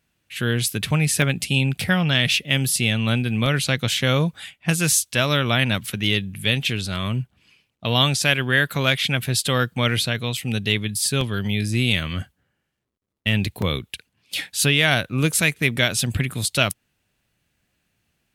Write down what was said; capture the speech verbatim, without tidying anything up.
The twenty seventeen Carol Nash M C N London Motorcycle Show has a stellar lineup for the Adventure Zone, alongside a rare collection of historic motorcycles from the David Silver Museum. End quote. So yeah, it looks like they've got some pretty cool stuff.